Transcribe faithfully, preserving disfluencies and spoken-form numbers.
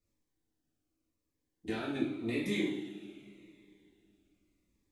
Yani ne diyeyim?